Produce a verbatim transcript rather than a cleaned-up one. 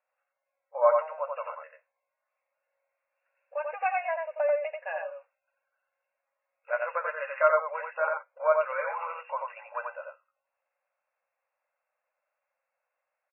Waktu kondomate. ¿Cuánto vale la sopa de pescado? La sopa de pescado cuesta cuatro euros con cincuenta.